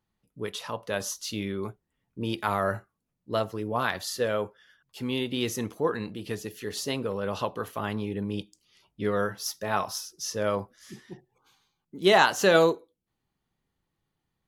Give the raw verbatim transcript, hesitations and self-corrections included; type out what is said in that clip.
which helped us to meet our lovely wives. So community is important because if you're single, it'll help refine you to meet your spouse. So yeah, so